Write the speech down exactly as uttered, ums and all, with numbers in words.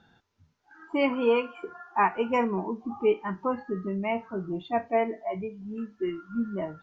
Thérieix a également occupé un poste de maître de chapelle à l'église de Villeneuve.